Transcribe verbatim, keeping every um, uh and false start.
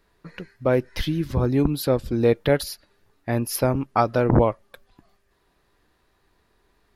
Followed by three volumes of letters and some other work.